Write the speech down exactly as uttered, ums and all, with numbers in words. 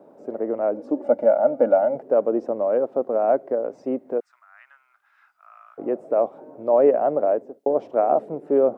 was den regionalen Zugverkehr anbelangt. Aber dieser neue Vertrag sieht zum einen jetzt auch neue Anreize vor, Strafen für